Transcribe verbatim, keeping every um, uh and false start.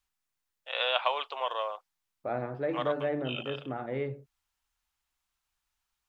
آه، حاولت مرة. فهتلاقيك مرة بقى كنت دايما بتسمع ايه؟